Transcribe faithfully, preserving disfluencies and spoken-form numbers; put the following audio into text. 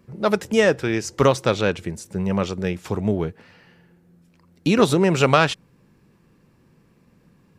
Nawet nie, to jest prosta rzecz, więc to nie ma żadnej formuły. I rozumiem, że ma